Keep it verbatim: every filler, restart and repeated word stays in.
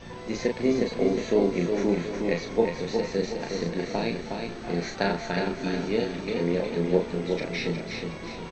Discipline has also improved as work processes are simplified and staff find it easier to carry out the work instructions.